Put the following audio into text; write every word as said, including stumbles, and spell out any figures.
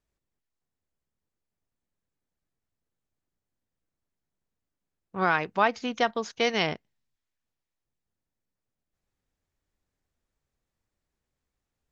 Right. Why did he double skin it?